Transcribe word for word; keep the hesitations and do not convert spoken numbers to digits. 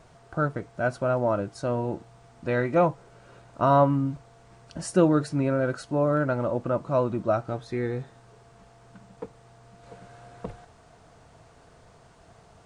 Perfect. That's what I wanted. So there you go. Um, it still works in the Internet Explorer, and I'm going to open up Call of Duty Black Ops here.